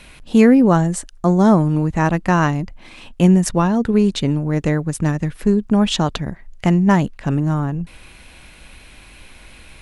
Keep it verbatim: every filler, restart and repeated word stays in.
Here he was, alone without a guide, in this wild region where there was neither food nor shelter, and night coming on.